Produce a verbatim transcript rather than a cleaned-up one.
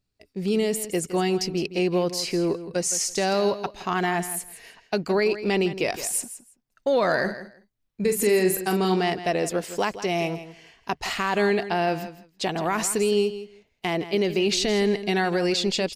Venus is going to be able to bestow upon us a great many gifts. Or this is a moment that is reflecting a pattern of generosity and innovation in our relationships.